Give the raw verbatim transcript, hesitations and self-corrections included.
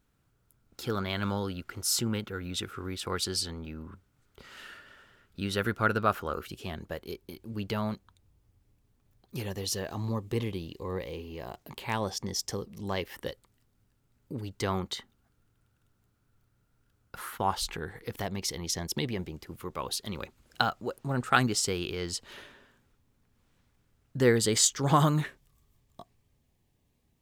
kill an animal, you consume it or use it for resources, and you use every part of the buffalo if you can. But it, it, we don't, you know, there's a, a morbidity or a, uh, a callousness to life that we don't foster, if that makes any sense. Maybe I'm being too verbose. Anyway, uh, what, what I'm trying to say is there is a strong